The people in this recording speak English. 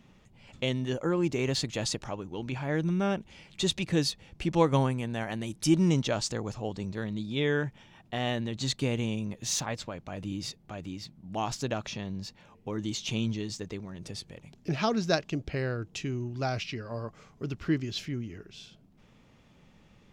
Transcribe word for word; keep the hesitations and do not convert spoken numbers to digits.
And the early data suggests it probably will be higher than that, just because people are going in there and they didn't adjust their withholding during the year, and they're just getting sideswiped by these by these loss deductions or these changes that they weren't anticipating. And how does that compare to last year or, or the previous few years?